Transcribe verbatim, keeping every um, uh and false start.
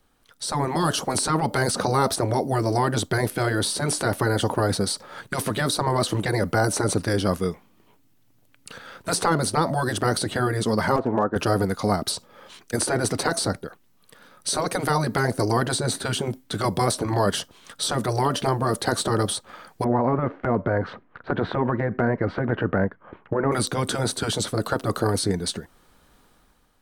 So in March, when several banks collapsed in what were the largest bank failures since that financial crisis, you'll forgive some of us from getting a bad sense of deja vu. This time, it's not mortgage-backed securities or the housing market driving the collapse. Instead, it's the tech sector. Silicon Valley Bank, the largest institution to go bust in March, served a large number of tech startups, while other failed banks, such as Silvergate Bank and Signature Bank, were known as go-to institutions for the cryptocurrency industry.